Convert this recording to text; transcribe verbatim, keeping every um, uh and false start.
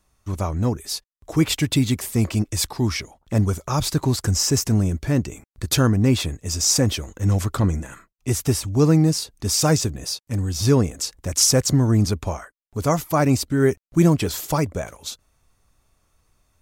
without notice. Quick strategic thinking is crucial, and with obstacles consistently impending, determination is essential in overcoming them. It's this willingness, decisiveness, and resilience that sets Marines apart. With our fighting spirit, we don't just fight battles.